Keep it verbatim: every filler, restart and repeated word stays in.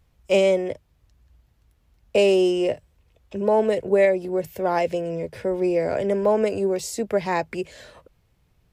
in a moment where you were thriving in your career, in a moment you were super happy,